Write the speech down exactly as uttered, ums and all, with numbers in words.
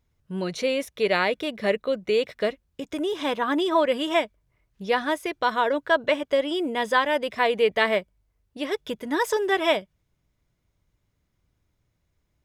मुझे इस किराये के घर को देख कर इतनी हैरानी हो रही है। यहाँ से पहाड़ों का बेहतरीन नज़ारा दिखाई देता है। यह कितना सुंदर है!